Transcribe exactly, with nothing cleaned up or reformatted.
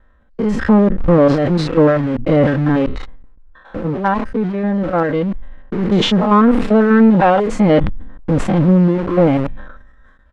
His colored pearls at his door in the dead of night. A black figure in the garden, with the chiffon fluttering about his head, and sent him away.